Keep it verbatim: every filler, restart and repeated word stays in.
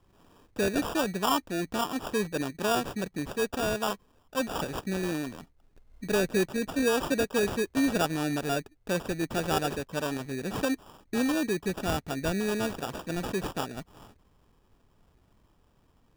te više dva puta od službenog broja smrtnih slučajeva od šest milijuna. Brojke uključuju osobe koje su izravno umrle od posljedica zaraze koronavirusom ili od utjecaja pandemije na zdravstvene sustave.